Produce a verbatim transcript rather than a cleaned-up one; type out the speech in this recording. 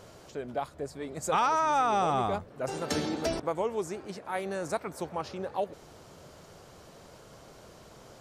Im Dach, deswegen ist das ah. ein bisschen das ist natürlich. Bei Volvo sehe ich eine Sattelzugmaschine auch.